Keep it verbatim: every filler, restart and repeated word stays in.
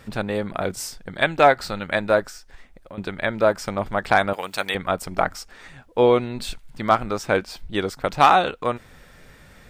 Unternehmen als im M DAX und im N DAX und im M DAX sind nochmal kleinere Unternehmen als im DAX. Und die machen das halt jedes Quartal und